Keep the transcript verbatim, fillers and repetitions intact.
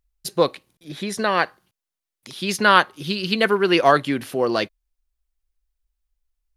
this book, he's not, he's not, he, he never really argued for like